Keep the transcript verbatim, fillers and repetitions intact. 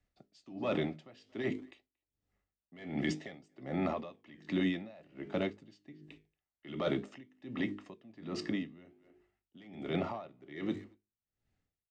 sto bare en tverrstrek. Men hvis tjenestemenn hadde hatt plikt til å gi nærere karakteristikk, ville bare et flyktig blikk fått dem til å skrive ligner en hardrevet.